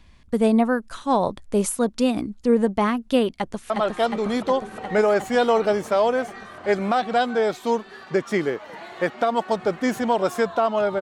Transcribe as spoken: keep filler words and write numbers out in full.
But they never called. They slipped in through the back gate at the Está marcando un hito, me lo decían los organizadores, el más grande del sur de Chile. Estamos contentísimos, recién estábamos